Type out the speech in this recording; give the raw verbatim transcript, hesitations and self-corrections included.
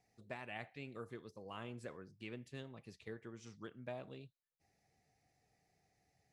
bad acting or if it was the lines that was given to him, like his character was just written badly.